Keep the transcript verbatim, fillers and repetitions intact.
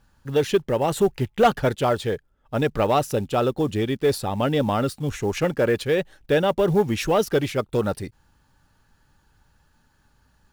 માર્ગદર્શિત પ્રવાસો કેટલા ખર્ચાળ છે અને પ્રવાસ સંચાલકો જે રીતે સામાન્ય માણસનું શોષણ કરે છે તેના પર હું વિશ્વાસ કરી શકતો નથી.